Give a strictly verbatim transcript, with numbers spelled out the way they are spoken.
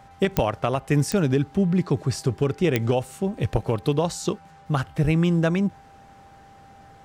e porta all'attenzione del pubblico questo portiere goffo e poco ortodosso, ma tremendamente